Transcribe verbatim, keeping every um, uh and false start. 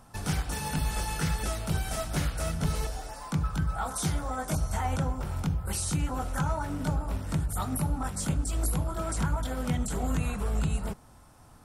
保持我的态度，维系我高温度，放纵吧前进速度，朝着远处一步一步。